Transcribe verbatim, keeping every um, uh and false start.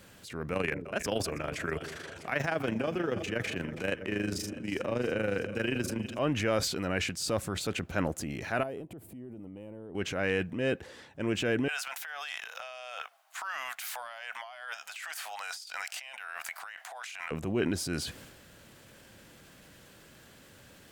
rebellion. That's also not true. I have another objection that is the uh, uh, that it is unjust and that I should suffer such a penalty. Had I interfered in the manner which I admit, and which I admit has been fairly uh, proved, for I admire the truthfulness and the candor of the great portion of the witnesses